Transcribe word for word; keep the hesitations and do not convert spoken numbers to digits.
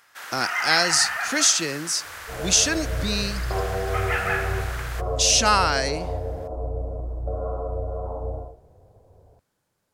Uh, as Christians, we shouldn't be shy